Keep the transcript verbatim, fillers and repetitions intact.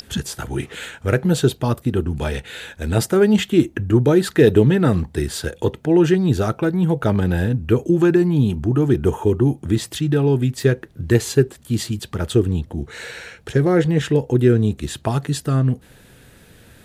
představuji. Vraťme se zpátky do Dubaje. Na staveništi dubajské dominanty se od položení základního kamene do uvedení budovy do chodu vystřídalo víc jak deset tisíc pracovníků. Převážně šlo o dělníky z Pákistánu,